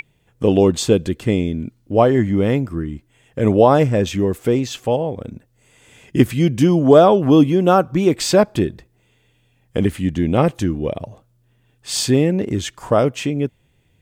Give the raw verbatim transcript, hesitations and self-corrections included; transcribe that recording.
The Lord said to Cain, "Why are you angry, and why has your face fallen? If you do well, will you not be accepted? And if you do not do well, sin is crouching at